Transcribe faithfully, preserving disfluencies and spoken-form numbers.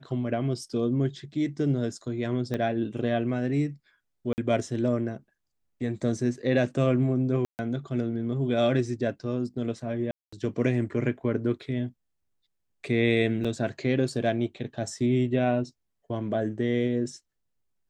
como éramos todos muy chiquitos, nos escogíamos era el Real Madrid o el Barcelona. Y entonces era todo el mundo jugando con los mismos jugadores y ya todos no lo sabíamos. Yo, por ejemplo, recuerdo que, que los arqueros eran Iker Casillas, Juan Valdés,